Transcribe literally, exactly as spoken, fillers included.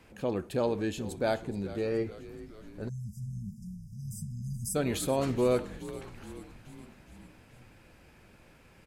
color televisions back in the day. And it's on your songbook.